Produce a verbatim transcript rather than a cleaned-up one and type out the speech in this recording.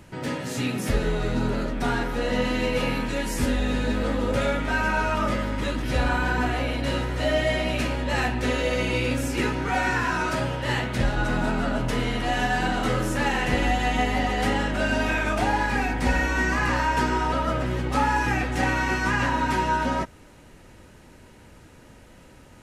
She took my fingers to her mouth, the kind of thing that makes you proud, that nothing else had ever worked out, worked out.